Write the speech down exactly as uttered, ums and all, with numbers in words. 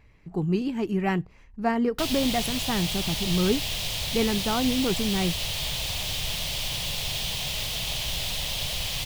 của Mỹ hay Iran và liệu các bên đã sẵn sàng cho thỏa thuận mới. Để làm rõ những nội dung này,